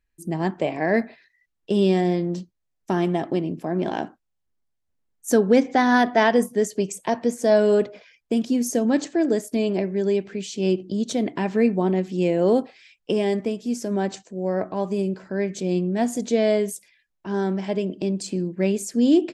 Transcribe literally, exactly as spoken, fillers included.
not there, and find that winning formula. So with that, that is this week's episode. Thank you so much for listening. I really appreciate each and every one of you. And thank you so much for all the encouraging messages um, heading into race week.